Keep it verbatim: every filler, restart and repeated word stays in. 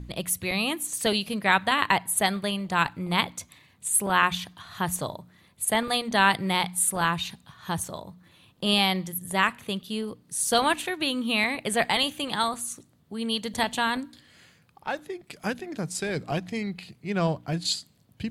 experience. So you can grab that at sendlane.net slash hustle. sendlane.net slash hustle. And Zach, thank you so much for being here. Is there anything else we need to touch on? I think I think that's it. I think, you know, I just